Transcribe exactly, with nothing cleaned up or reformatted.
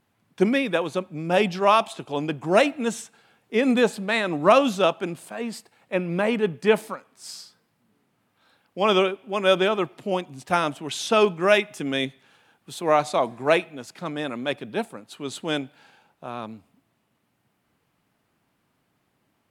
To me, that was a major obstacle. And the greatness in this man rose up and faced and made a difference. One of the, one of the other points in times were so great to me, was where I saw greatness come in and make a difference, was when um,